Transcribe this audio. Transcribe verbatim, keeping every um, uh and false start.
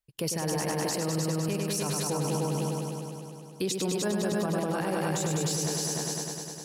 Kesällä se on sun heksafoni. Istun pöntön kannella äidin sylissä.